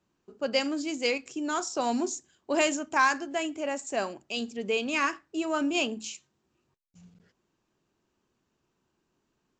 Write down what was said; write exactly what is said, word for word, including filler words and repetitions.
podemos dizer que nós somos o resultado da interação entre o D N A e o ambiente.